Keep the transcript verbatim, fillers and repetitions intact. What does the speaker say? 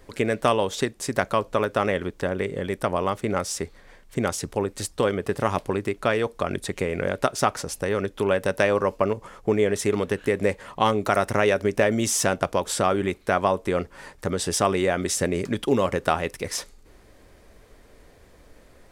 Julkinen talous, sit, sitä kautta aletaan elvyttää, eli, eli tavallaan finanssi, finanssipoliittiset toimet, että rahapolitiikka ei olekaan nyt se keino. Ja ta- Saksasta jo nyt tulee tätä Euroopan unionissa ilmoitettiin, että ne ankarat rajat, mitä ei missään tapauksessa saa ylittää valtion tämmöisessä alijäämissä, niin nyt unohdetaan hetkeksi.